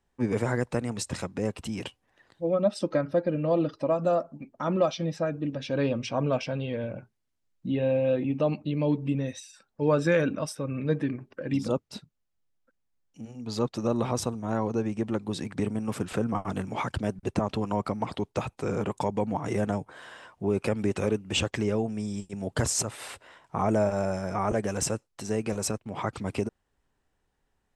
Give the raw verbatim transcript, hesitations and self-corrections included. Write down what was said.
بيبقى في حاجات تانية مستخبية كتير. هو نفسه كان فاكر ان هو الاختراع ده عامله عشان يساعد بيه البشرية، مش عامله عشان ي... ي... يضم... يموت بيه ناس. هو زعل اصلا، ندم تقريبا. بالظبط. مم، بالظبط ده اللي حصل معاه، وده بيجيب لك جزء كبير منه في الفيلم عن المحاكمات بتاعته، ان هو كان محطوط تحت رقابة معينة و- وكان بيتعرض بشكل يومي مكثف على على جلسات زي جلسات محاكمة كده.